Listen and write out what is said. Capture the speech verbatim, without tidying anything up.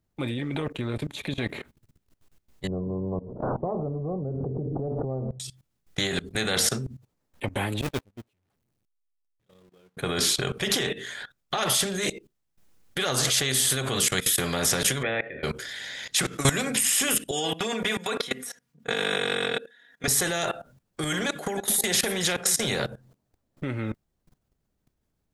yirmi dört yıl yatıp çıkacak. İnanılmaz. Bazen o zaman meslek ihtiyaç var. Diyelim. Ne dersin? Ya bence de. Arkadaş ya. Peki abi şimdi birazcık şey üstüne konuşmak istiyorum ben sana çünkü merak ediyorum. Şimdi ölümsüz olduğun bir vakit eee, mesela ölme korkusu yaşamayacaksın ya. Hı hı.